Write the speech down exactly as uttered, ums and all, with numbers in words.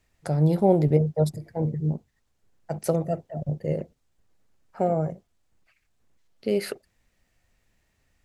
が日本で勉強した感じの発音だったので、はい。で、そ